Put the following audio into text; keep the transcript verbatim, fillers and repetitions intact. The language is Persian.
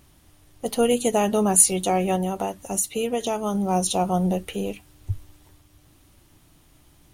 به طوری که در دو مسیر جریان یابد: از پیر به جوان و از جوان به پیر.